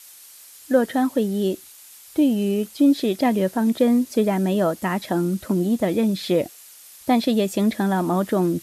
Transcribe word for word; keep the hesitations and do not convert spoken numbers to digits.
洛川会议对于军事战略方针虽然没有达成统一的认识，但是也形成了某种